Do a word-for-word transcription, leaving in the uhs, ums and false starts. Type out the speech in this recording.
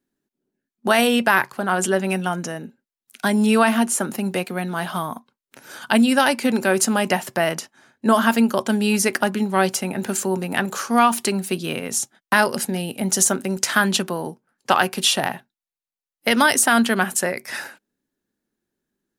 Way back when I was living in London, I knew I had something bigger in my heart. I knew that I couldn't go to my deathbed, not having got the music I'd been writing and performing and crafting for years out of me into something tangible that I could share. It might sound dramatic,